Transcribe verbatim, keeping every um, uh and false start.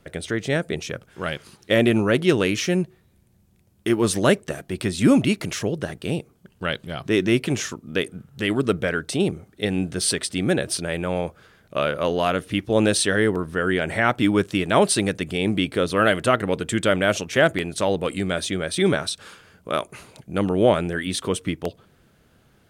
second straight championship. Right. And in regulation, it was like that because U M D controlled that game. Right. Yeah. They they contr- they they were the better team in the sixty minutes, and I know uh, a lot of people in this area were very unhappy with the announcing at the game because we're not even talking about the two-time national champion. It's all about UMass, UMass, UMass. Well, number one, they're East Coast people.